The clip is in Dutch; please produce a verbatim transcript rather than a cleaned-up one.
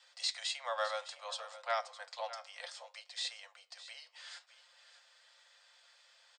discussie, maar waar we natuurlijk wel eens over praten met klanten die echt van B to C en B to B.